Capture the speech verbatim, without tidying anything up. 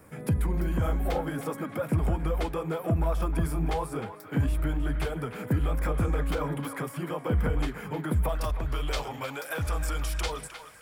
Die tun mir ja im Ohr weh, ist das ne Battle-Runde oder ne Hommage an diesen Morse? Ich bin Legende, wie Landkartenerklärung, du bist Kassierer bei Penny und gibst Pfanddatenbelehrung. Meine Eltern sind stolz,